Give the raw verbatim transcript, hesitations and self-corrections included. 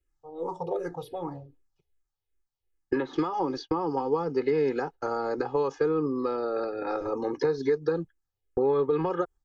واخد رايك واسمعه يعني. نسمعه نسمعه مع بعض، ليه لا؟ آه، ده هو فيلم آه، ممتاز جدا. وبالمرة